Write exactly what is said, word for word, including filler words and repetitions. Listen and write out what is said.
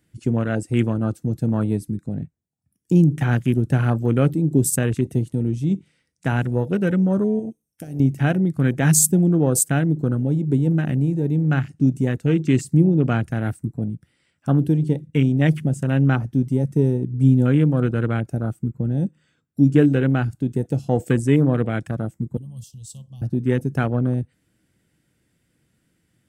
که ما رو از حیوانات متمایز میکنه. این تغییر و تحولات، این گسترش تکنولوژی در واقع داره ما رو غنی‌تر میکنه، دستمون رو بازتر میکنه. ما به یه معنی داریم محدودیت‌های جسمیمون رو برطرف میکنیم. همونطوری که عینک مثلا محدودیت بینایی ما رو داره برطرف میکنه، گوگل داره محدودیت حافظه ما رو برطرف میکنه، ماشین حساب محدودیت توان